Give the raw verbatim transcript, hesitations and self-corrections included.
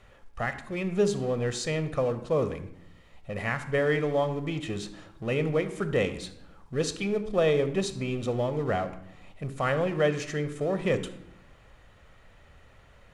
Practically invisible in their sand-colored clothing, and half buried along the beaches, lay in wait for days, risking the play of disc beams along the route, and finally registering four hits